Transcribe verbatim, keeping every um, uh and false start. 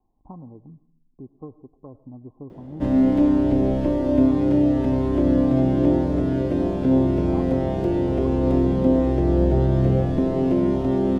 Communism, the first expression of the social movement.